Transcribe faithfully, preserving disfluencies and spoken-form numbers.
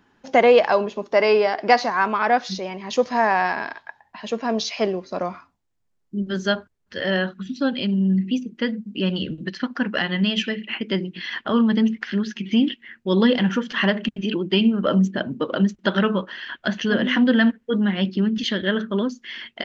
مفترية أو مش مفترية، جشعة، معرفش يعني، هشوفها هشوفها مش حلو بصراحة. بالظبط. آه، خصوصا ان في ستات يعني بتفكر بأنانية شوية في الحتة دي. اول ما تمسك فلوس كتير، والله انا شفت حالات كتير قدامي، ببقى مست... ببقى مستغربة. اصل مم. الحمد لله موجود معاكي وانتي شغالة خلاص.